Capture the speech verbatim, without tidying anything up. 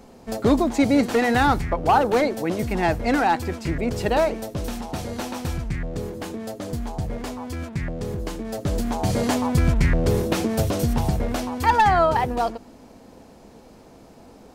Google T V's been announced, but why wait when you can have interactive T V today? Hello and welcome.